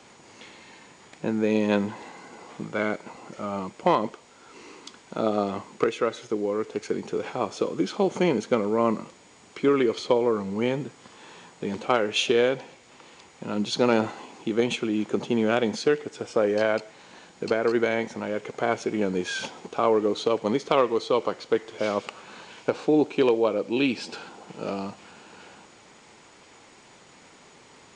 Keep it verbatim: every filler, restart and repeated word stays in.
and then that uh, pump uh, pressurizes the water, takes it into the house. So this whole thing is going to run purely of solar and wind, the entire shed. And I'm just going to eventually continue adding circuits as I add the battery banks and I add capacity, and this tower goes up. When this tower goes up, I expect to have a full kilowatt at least uh,